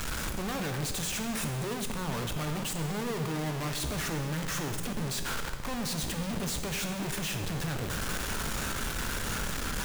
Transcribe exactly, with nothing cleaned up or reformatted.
The latter is to strengthen those powers by which the royal board by special natural fitness promises to be especially efficient and happy.